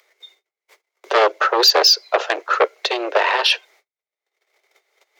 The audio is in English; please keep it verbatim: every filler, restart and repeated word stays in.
The process of encrypting the hash